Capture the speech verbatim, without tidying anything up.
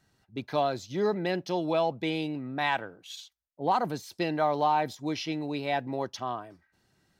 because your mental well-being matters. A lot of us spend our lives wishing we had more time.